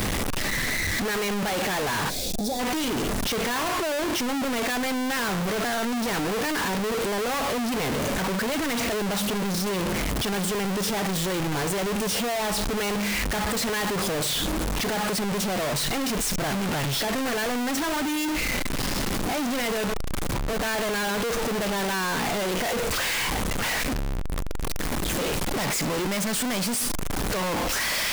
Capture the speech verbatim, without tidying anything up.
να μην πάει καλά. Γιατί και κάπου εκείνο που με έκαμε να βρω τα μυαλιά μου ήταν λαλό γίνεται. Αποκλείεται να έχετε μπας στον κουζί και να ζούμε τυχαία τη ζωή μας. Δηλαδή τυχαία ας πούμε κάποιος είναι άτυχος και κάποιος είναι τυχερός. Εν έχει έτσι πράγμα. Κάτι μεγάλο μέσα μου ότι έγινε το τάδε να του έρχονται καλά. Εντάξει, μπορεί μέσα σου να έχεις το